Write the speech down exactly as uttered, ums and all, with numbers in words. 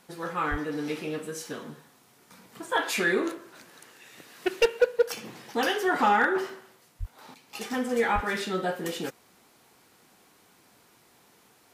were harmed in the making of this film. That's not true. Lemons were harmed? Depends on your operational definition of